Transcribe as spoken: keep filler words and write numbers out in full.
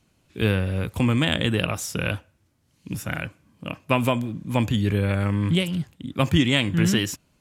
eh, kommer med i deras eh, så här, ja, va, va, vampyr, eh, gäng. Vampyrgäng, mm. precis.